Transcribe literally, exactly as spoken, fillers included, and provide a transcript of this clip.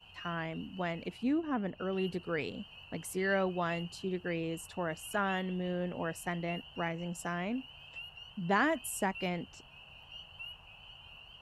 time when if you have an early degree, like zero, one, two degrees, Taurus sun, moon, or ascendant, rising sign, that second